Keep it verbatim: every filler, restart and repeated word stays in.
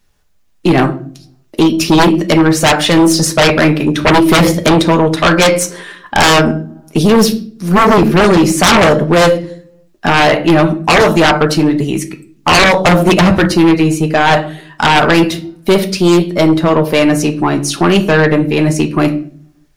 you know, eighteenth in receptions despite ranking twenty-fifth in total targets. Um, he was really, really solid with, uh, you know, all of the opportunities, all of the opportunities he got, uh, ranked fifteenth in total fantasy points, twenty-third in fantasy point